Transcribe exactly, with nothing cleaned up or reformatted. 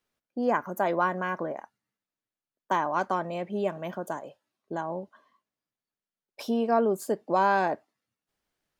พี่อยากเข้าใจว่านมากเลยอะแต่ว่าตอนเนี้ยพี่ยังไม่เข้าใจแล้วพี่ก็รู้สึกว่า